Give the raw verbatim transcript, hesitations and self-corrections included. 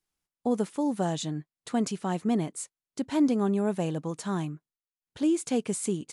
or the full version, twenty-five minutes, depending on your available time. Please take a seat,